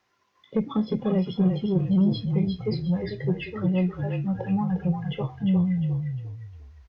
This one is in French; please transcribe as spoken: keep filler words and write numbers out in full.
Les principales activités des municipalités sont l'agriculture et l'élevage, notamment l'agriculture familiale.